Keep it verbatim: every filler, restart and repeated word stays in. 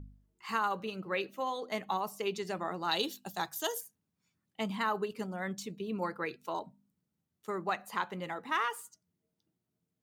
how being grateful in all stages of our life affects us and how we can learn to be more grateful for what's happened in our past